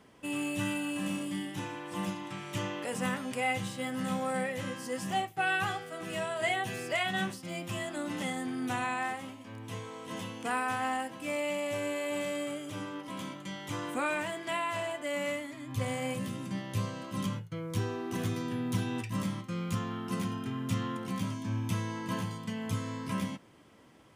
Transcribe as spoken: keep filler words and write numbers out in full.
Cause I'm catching the words as they fall from your lips, and I'm sticking them in my pocket for another day.